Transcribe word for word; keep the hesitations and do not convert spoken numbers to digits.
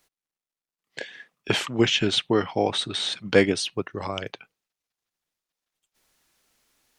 If wishes were horses, beggars would ride.